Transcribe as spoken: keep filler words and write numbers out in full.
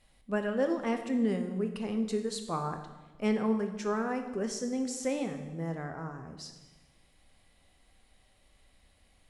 But a little after noon we came to the spot, and only dry, glistening sand met our eyes.